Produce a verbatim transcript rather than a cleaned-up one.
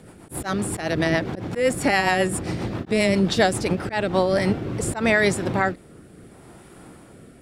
some sediment, but this has been just incredible in some areas of the park.